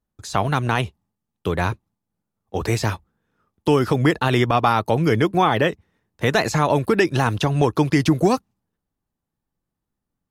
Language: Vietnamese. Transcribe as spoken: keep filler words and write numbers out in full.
Sáu năm nay, tôi đáp. Ồ thế sao? Tôi không biết Alibaba có người nước ngoài đấy. Thế tại sao ông quyết định làm trong một công ty Trung Quốc?